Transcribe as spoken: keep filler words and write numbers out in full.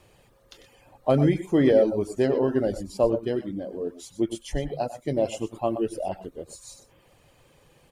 Henri Curiel was there organizing solidarity networks, which trained African National Congress activists.